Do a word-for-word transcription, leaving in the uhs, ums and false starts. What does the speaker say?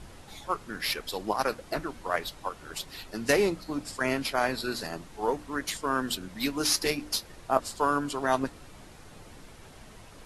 partnerships, a lot of enterprise partners, and they include franchises and brokerage firms and real estate uh, firms around the